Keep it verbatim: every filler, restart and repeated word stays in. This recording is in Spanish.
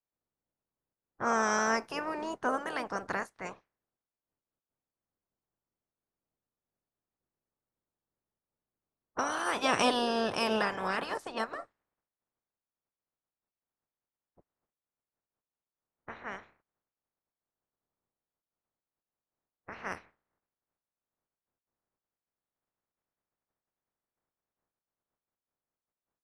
Ah, qué bonito. ¿Dónde la encontraste? Ah, ya, el, el anuario se llama. Ajá, ajá.